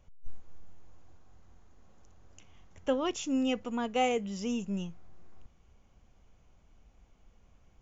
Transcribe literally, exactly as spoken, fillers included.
кто очень мне помогает в жизни